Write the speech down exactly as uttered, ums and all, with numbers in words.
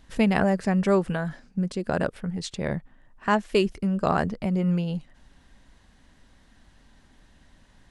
Faina Alexandrovna, Mitya got up from his chair. Have faith in God and in me.